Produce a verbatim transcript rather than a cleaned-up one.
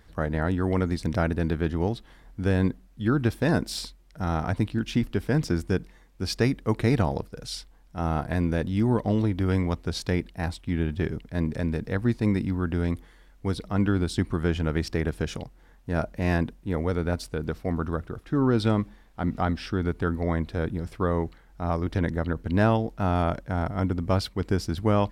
right now, you're one of these indicted individuals, then your defense, uh, I think your chief defense is that the state okayed all of this. Uh, and that you were only doing what the state asked you to do, and, and that everything that you were doing was under the supervision of a state official. Yeah, and you know whether that's the, the former director of tourism, I'm I'm sure that they're going to you know throw uh, Lieutenant Governor Pinnell uh, uh, under the bus with this as well.